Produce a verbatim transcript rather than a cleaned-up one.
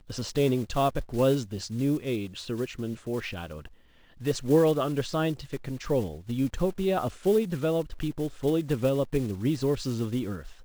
The sustaining topic was this new age Sir Richmond foreshadowed. This world under scientific control, the utopia of fully developed people fully developing the resources of the earth.